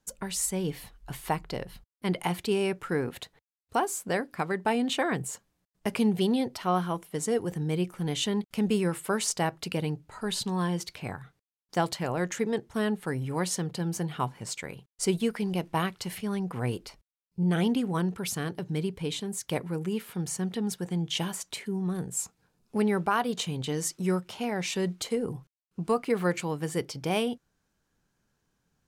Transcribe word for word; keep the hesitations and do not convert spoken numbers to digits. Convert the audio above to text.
are safe, effective, and F D A approved. Plus, they're covered by insurance. A convenient telehealth visit with a MIDI clinician can be your first step to getting personalized care. They'll tailor a treatment plan for your symptoms and health history so you can get back to feeling great. ninety-one percent of MIDI patients get relief from symptoms within just two months. When your body changes, your care should too. Book your virtual visit today